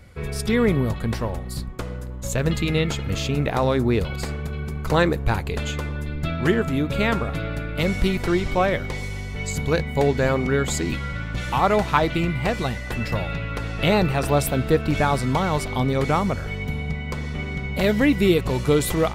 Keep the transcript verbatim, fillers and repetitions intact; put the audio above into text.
steering wheel controls, seventeen inch machined alloy wheels, climate package, rear view camera, M P three player, split fold down rear seat, auto high beam headlamp control, and has less than fifty thousand miles on the odometer. Every vehicle goes through